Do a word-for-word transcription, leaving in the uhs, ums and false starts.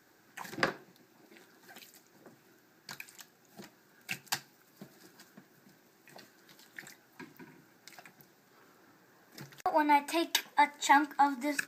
When I take a chunk of this